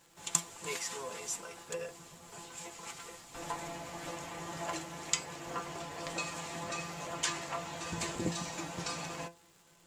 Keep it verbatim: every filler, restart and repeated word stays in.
makes noise like that.